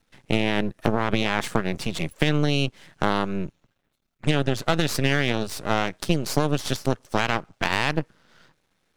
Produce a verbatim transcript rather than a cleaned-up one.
and Robbie Ashford and T J Finley. Um, you know, there's other scenarios. Uh, Keaton Slovis just looked flat out bad.